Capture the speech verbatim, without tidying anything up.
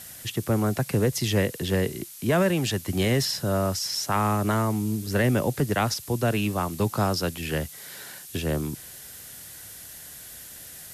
Ešte poviem len také veci, že, že ja verím, že dnes sa nám zrejme opäť raz podarí vám dokázať, že, že